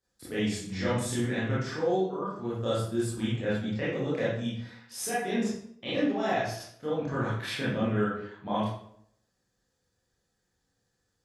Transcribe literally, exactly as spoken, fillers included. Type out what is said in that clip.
Space Jumpsuit and Patrol Earth with us this week as we take a look at the second and last film production under Monty